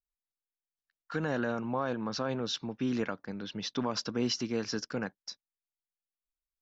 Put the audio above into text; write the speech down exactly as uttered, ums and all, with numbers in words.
Kõneleja on maailmas ainus mobiilirakendus, mis tuvastab eestikeelset kõnet.